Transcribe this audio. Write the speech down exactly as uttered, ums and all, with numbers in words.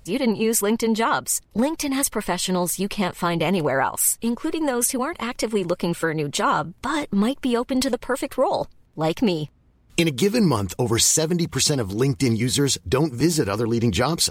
you didn't use LinkedIn Jobs. LinkedIn has professionals you can't find anywhere else, including those who aren't actively looking for a new job, but might be open to the perfect role, like me. In a given month, over seventy percent of LinkedIn users don't visit other leading job sites.